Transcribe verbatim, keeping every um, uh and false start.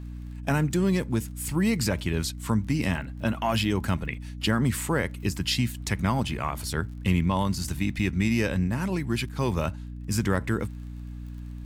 And I'm doing it with three executives from B N, an Agio company. Jeremy Frick is the Chief Technology Officer, Amy Mullins is the V P of Media, and Natalie Ryzhikova is the Director of